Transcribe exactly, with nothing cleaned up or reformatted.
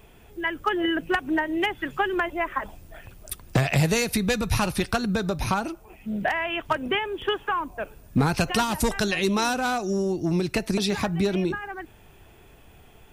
الكل طلبنا، الناس الكل ما جا حد. هذايا في باب بحر، في قلب باب بحر، اي قدام شو سنتر، معناتها طلع فوق العماره ومن الكتر يجي حب يرمي.